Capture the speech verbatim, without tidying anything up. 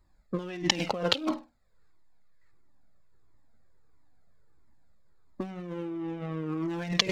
noventa y cuatro. Mm, noventa y